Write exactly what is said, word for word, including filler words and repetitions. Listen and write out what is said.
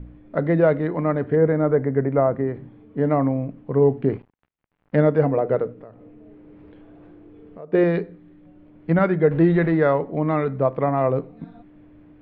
ਅੱਗੇ ਜਾ ਕੇ ਉਹਨਾਂ ਨੇ ਫਿਰ ਇਹਨਾਂ ਦੇ ਅੱਗੇ ਗੱਡੀ ਲਾ ਕੇ ਇਹਨਾਂ ਨੂੰ ਰੋਕ ਕੇ ਇਹਨਾਂ 'ਤੇ ਹਮਲਾ ਕਰ ਦਿੱਤਾ ਅਤੇ ਇਹਨਾਂ ਦੀ ਗੱਡੀ ਜਿਹੜੀ ਆ ਉਹਨਾਂ ਦਾਤਰਾਂ ਨਾਲ